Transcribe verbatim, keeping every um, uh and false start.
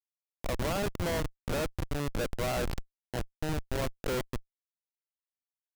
A wise man doesn't mean that wise and one third